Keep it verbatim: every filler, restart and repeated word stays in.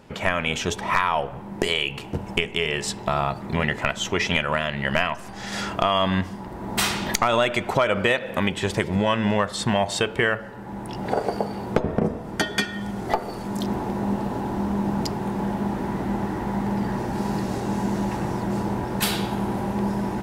county. It's just how big it is uh, when you're kind of swishing it around in your mouth. Um, I like it quite a bit. Let me just take one more small sip here.